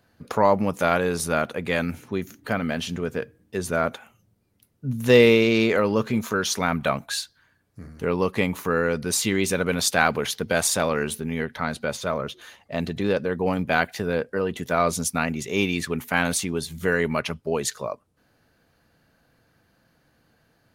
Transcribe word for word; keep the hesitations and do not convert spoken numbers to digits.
problem with that is that, again, we've kind of mentioned with it, is that they are looking for slam dunks. Mm-hmm. They're looking for the series that have been established, the bestsellers, the New York Times bestsellers. And to do that, they're going back to the early two thousands, nineties, eighties, when fantasy was very much a boys' club.